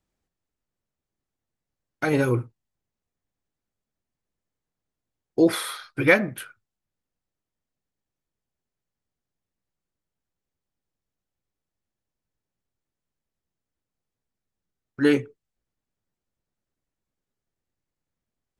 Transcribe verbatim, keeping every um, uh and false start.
أي دولة؟ أوف بجد؟ ليه؟